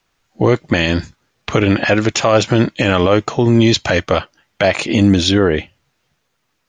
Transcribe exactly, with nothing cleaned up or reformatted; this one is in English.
Workman put an advertisement in a local newspaper back in Missouri.